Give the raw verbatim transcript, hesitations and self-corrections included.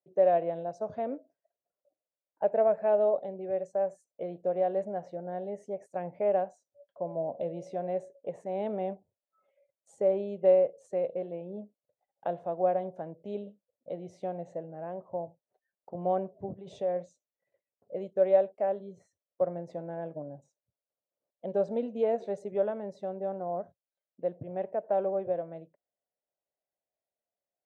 literaria en la SOGEM. Ha trabajado en diversas editoriales nacionales y extranjeras, como Ediciones S M, C I D C L I, Alfaguara Infantil, Ediciones El Naranjo, Kumon Publishers, Editorial Cáliz, por mencionar algunas. En dos mil diez recibió la mención de honor del primer catálogo iberoamericano